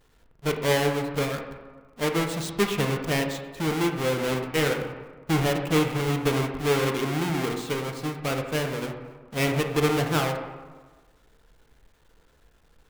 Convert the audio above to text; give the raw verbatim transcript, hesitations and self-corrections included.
But all was dark, although suspicion attached to a Negro named Eric, who had occasionally been employed in menial services by the family, and had been in the house